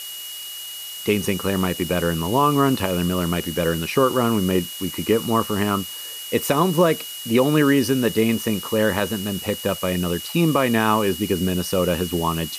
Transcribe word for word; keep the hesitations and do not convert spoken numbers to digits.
Dane Saint Clair might be better in the long run. Tyler Miller might be better in the short run. We made we could get more for him. It sounds like the only reason that Dane Saint Clair hasn't been picked up by another team by now is because Minnesota has wanted